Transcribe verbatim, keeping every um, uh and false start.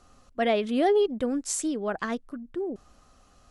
but I really don't see what I could do.